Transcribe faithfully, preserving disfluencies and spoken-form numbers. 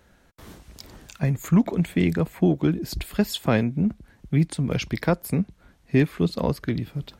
Ein flugunfähiger Vogel ist Fressfeinden, wie zum Beispiel Katzen, hilflos ausgeliefert.